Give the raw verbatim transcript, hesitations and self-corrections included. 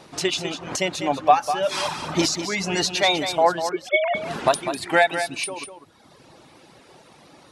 Tension, tension on the bicep. He's squeezing this chain as hard as like he was grabbing some shoulder.